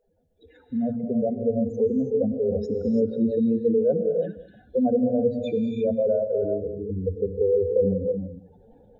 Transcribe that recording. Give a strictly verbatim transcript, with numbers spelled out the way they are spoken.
Una vez que tengamos los informes, tanto así como el servicio médico legal, tomaremos la decisión ya para el, el efecto de forma interna.